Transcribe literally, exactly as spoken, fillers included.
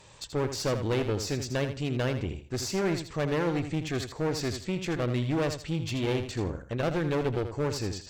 Sports sub-label since nineteen ninety, the series primarily features courses featured on the U S P G A Tour and other notable courses,